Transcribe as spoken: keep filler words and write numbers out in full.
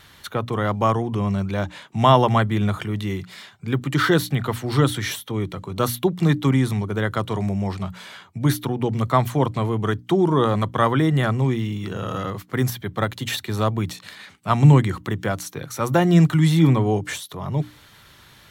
которые оборудованы для маломобильных людей. Для путешественников уже существует такой доступный туризм, благодаря которому можно быстро, удобно, комфортно выбрать тур, направление, ну и, э, в принципе, практически забыть о многих препятствиях. Создание инклюзивного общества, ну,